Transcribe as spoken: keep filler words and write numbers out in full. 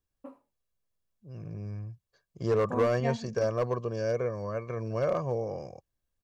Mm, y el otro año, Porque si te dan la oportunidad de renovar, ¿renuevas o...?